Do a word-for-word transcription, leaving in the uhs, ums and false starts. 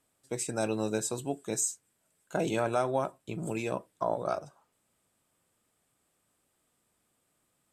inspeccionar uno de esos buques, cayó al agua y murió ahogado.